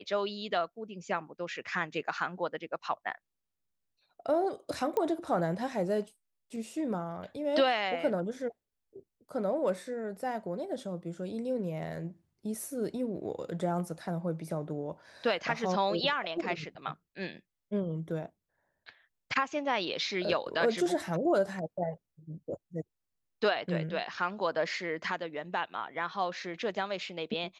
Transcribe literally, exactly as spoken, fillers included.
周一的固定项目都是看这个韩国的这个跑男。呃，韩国这个跑男他还在继续吗？因为我可能就是，可能我是在国内的时候，比如说一六年、一四、一五这样子看的会比较多。对，他是从一二年开始的嘛，嗯嗯，对。他现在也是有的，呃、就是韩国的他还在。对对对，嗯、韩国的是它的原版嘛，然后是浙江卫视那边